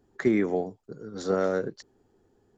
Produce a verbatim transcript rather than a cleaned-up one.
Києву за